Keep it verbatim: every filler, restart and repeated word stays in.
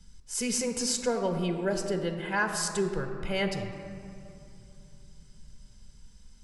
Ceasing to struggle, he rested in half stupor, panting.